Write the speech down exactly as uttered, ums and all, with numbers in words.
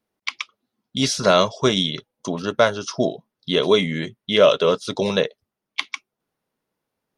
伊斯兰会议组织办事处也位于耶尔德兹宫内。